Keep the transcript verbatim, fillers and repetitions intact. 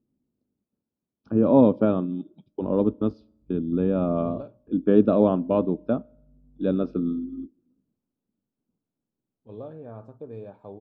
هي اه فعلا ممكن تكون قربت ناس في اللي هي والله. البعيدة أوي عن بعض وبتاع، اللي هي الناس ال... والله اعتقد هي حو...